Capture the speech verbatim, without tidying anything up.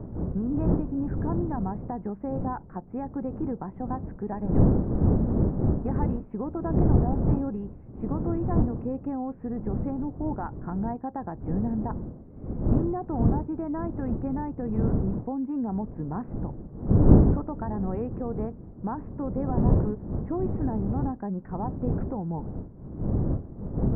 人間的に深みが増した女性が活躍できる場所が作られる。やはり仕事だけの男性より仕事以外の経験をする女性の方が考え方が柔軟だ。みんなと同じでないといけないという日本人が持つマスト。外からの影響でマストではなくチョイスな世の中に変わっていくと思う。